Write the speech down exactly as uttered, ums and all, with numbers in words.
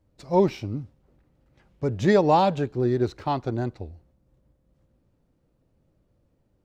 It's ocean, but geologically it is continental.